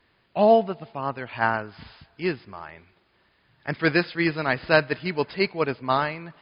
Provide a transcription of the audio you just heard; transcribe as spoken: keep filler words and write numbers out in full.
All that the Father has is mine. And for this reason I said that he will take what is mine